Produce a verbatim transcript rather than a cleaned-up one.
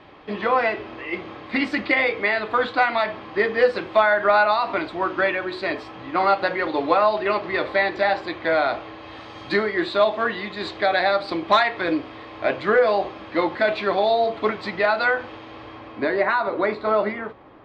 Enjoy it. Piece of cake, man. The first time I did this, it fired right off, and it's worked great ever since. You don't have to be able to weld. You don't have to be a fantastic uh, do-it-yourselfer. You just got to have some pipe and a drill. Go cut your hole, put it together. And there you have it. Waste oil heater.